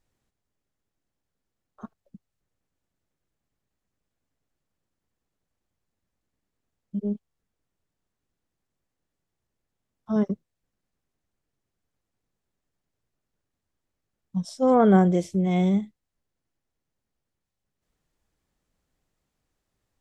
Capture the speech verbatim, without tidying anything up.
うん。はい。あ、そうなんですね。